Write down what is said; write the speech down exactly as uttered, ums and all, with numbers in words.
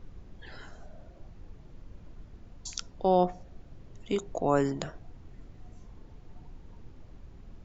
о прикольно